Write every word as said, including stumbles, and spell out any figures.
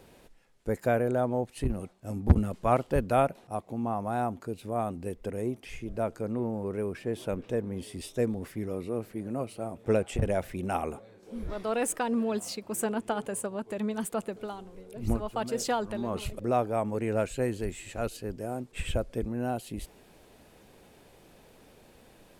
pe care le-am obținut în bună parte, dar acum mai am câțiva ani de trăit și dacă nu reușesc să-mi termin sistemul filozofic, nu o să am plăcerea finală. Vă doresc ani mulți și cu sănătate să vă terminați toate planurile și mulțumesc, să vă faceți și altele. Blaga a murit la șaizeci și șase de ani și și-a terminat sistemul.